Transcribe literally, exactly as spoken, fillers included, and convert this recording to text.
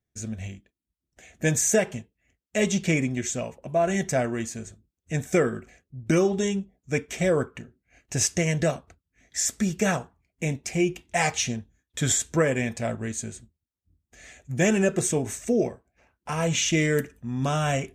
and hate. Then second, educating yourself about anti-racism. And third, building the character to stand up, speak out, and take action to spread anti-racism. Then in episode four, I shared my